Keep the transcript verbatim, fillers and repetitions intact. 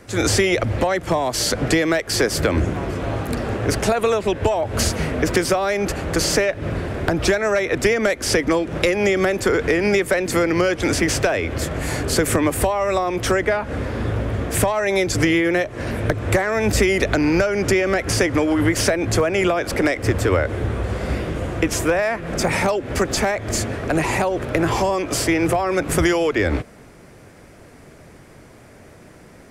emergency bypass D M X system. This clever little box is designed to sit and generate a D M X signal in the event of, in the event of an emergency state. So from a fire alarm trigger, firing into the unit, a guaranteed and known D M X signal will be sent to any lights connected to it. It's there to help protect and help enhance the environment for the audience.